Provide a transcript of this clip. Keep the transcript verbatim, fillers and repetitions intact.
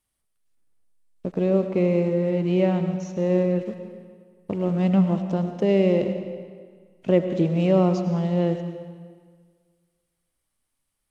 Yo creo que deberían ser por lo menos bastante reprimidos a su manera de